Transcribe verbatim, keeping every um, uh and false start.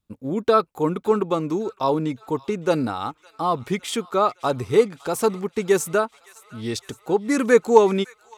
ಊಟ ಕೊಂಡ್ಕೊಂಡ್ ಬಂದು ಅವ್ನಿಗ್ ಕೊಟ್ಟಿದ್ದನ್ನ ಆ ಭಿಕ್ಷುಕ ಅದ್ಹೇಗ್ ಕಸದ್ ಬುಟ್ಟಿಗೆಸ್ದ?! ಎಷ್ಟ್ ಕೊಬ್ಬಿರ್ಬೇಕು ಅವ್ನಿಗ್!